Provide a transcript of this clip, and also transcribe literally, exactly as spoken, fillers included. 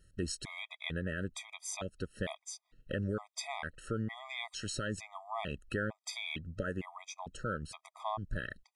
They stood in an attitude of self-defense and were attacked for merely exercising a right guaranteed by the original terms of the compact.